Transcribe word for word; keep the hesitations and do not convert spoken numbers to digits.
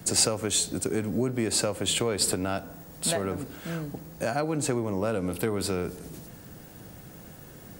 It's a selfish, it would be a selfish choice to not sort of, mm. I wouldn't say we wouldn't let him. If there was a,